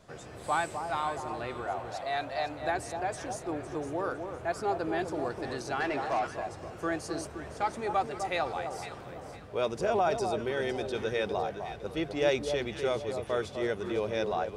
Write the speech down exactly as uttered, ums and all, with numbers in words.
five thousand labor hours, and and that's that's just the, the work. That's not the mental work, the designing process. For instance, talk to me about the taillights. Well, the taillights is a mirror image of the headlight. The fifty-eight Chevy truck was the first year of the dual headlight.